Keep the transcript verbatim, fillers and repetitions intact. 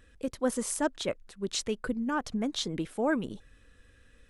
It was a subject which they could not mention before me.